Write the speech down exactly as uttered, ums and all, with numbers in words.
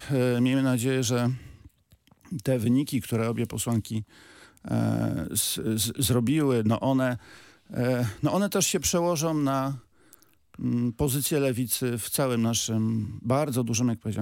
miejmy nadzieję, że te wyniki, które obie posłanki e, z, z, zrobiły, no one, e, no one też się przełożą na m, pozycję lewicy w całym naszym bardzo dużym, jak powiedziałem,